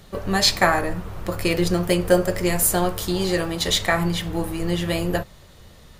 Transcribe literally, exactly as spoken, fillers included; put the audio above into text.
mais cara, porque eles não têm tanta criação aqui. Geralmente as carnes bovinas vêm da